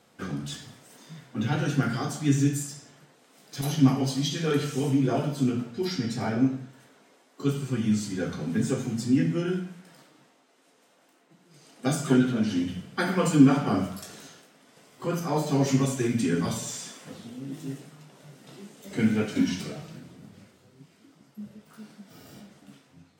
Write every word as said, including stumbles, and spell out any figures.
kommt. Und haltet euch mal gerade, wie ihr sitzt, tauscht mal aus, wie stellt ihr euch vor, wie lautet so eine Push-Mitteilung kurz bevor Jesus wiederkommt. Wenn es doch funktionieren würde, was könnte dann stehen? Einfach mal zu dem Nachbarn. Kurz austauschen, was denkt ihr? Was könnte da drin stehen?